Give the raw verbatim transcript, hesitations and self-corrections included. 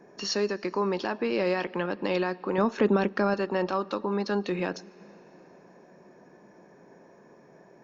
sõiduki kummid läbi ja järgnevad neile, kuni ohvrid märkavad, et nende autokummid on tühjad.